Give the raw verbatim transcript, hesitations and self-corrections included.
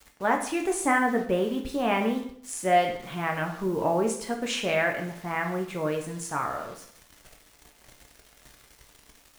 "Let's hear the sound of the baby piano," said Hannah, who always took a share in the family joys and sorrows.